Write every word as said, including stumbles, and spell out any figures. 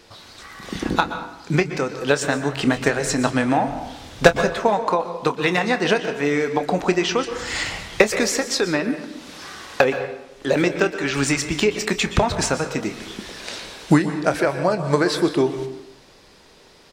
Ah, méthode, là c'est un mot qui m'intéresse énormément. D'après toi encore, donc l'année dernière déjà tu avais bon, compris des choses. Est-ce que cette semaine, avec la méthode que je vous ai expliquée, est-ce que tu penses que ça va t'aider ? Oui, à faire moins de mauvaises photos.